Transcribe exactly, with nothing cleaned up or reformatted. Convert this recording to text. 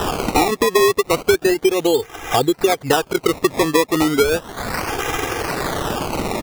Antibiotic ಅಷ್ಟೇ ಕೇಳ್ತಿರೋದು, ಅದಕ್ಕೆ ಯಾಕೆ ಡಾಕ್ಟರ್ ಪ್ರಿಸ್ಕ್ರಿಪ್ಷನ್ ಬೇಕು ನಿಮ್ಗೆ?